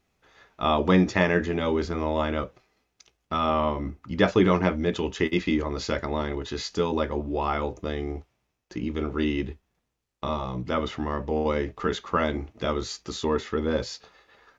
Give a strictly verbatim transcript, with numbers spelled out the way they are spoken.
uh, when Tanner Jeannot is in the lineup. Um, you definitely don't have Mitchell Chaffee on the second line, which is still like a wild thing to even read. Um, that was from our boy Chris Kren. That was the source for this.